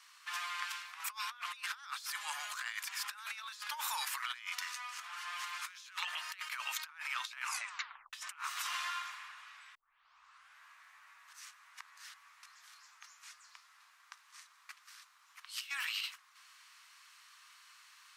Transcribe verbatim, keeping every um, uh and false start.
Vandaar die haast, uw hoogheid. Daniel is toch overleden. We zullen ontdekken of Daniel zijn goed staat. Jullie.